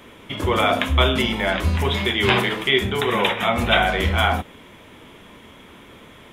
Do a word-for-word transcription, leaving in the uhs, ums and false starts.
piccola pallina posteriore che dovrò andare a